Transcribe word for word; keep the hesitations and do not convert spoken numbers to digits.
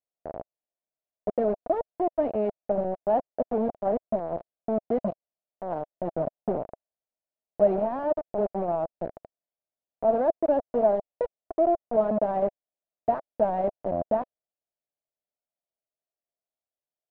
There was one of my age from the west of the North Town who didn't have a good tour. What he had was an lobster. While the rest of us did our six little swan dives, back dives, and back